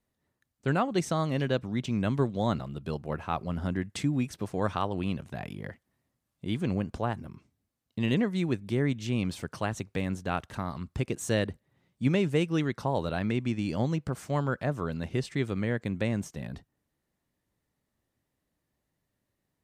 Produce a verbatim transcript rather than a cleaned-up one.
Their novelty song ended up reaching number one on the Billboard Hot one hundred two weeks before Halloween of that year. It even went platinum. In an interview with Gary James for classic bands dot com, Pickett said, "You may vaguely recall that I may be the only performer ever in the history of American Bandstand